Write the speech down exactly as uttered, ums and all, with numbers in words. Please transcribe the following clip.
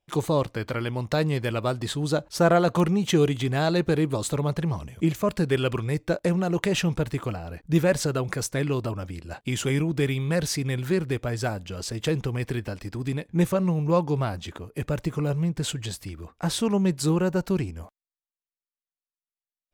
Il forte tra le montagne della Val di Susa sarà la cornice originale per il vostro matrimonio. Il Forte della Brunetta è una location particolare, diversa da un castello o da una villa. I suoi ruderi immersi nel verde paesaggio a seicento metri d'altitudine ne fanno un luogo magico e particolarmente suggestivo, a solo mezz'ora da Torino.